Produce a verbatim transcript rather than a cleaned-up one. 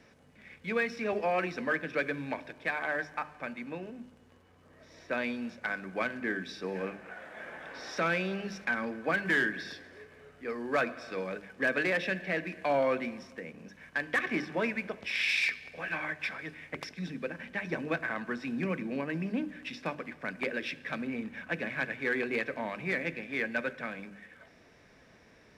You ain't see how all these Americans driving motor cars up on the moon? Signs and wonders, soul. Signs and wonders. You're right, soul. Revelation tell me all these things. And that is why we got... Shh! Oh, Lord, child. Excuse me, but that, that young one, Ambrosine, you know the one I meaning? She stopped at the front gate like she coming in. I can have to hear you later on. Here, I can hear another time.